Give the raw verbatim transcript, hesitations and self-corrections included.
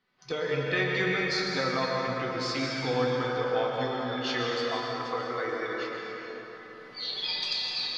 The integuments develop into the seed coat when the ovule matures after fertilization.